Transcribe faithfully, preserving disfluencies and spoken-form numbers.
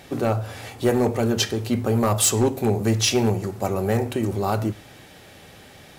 Da jedna upravljačka ekipa ima apsolutnu većinu i u parlamentu i u vladi.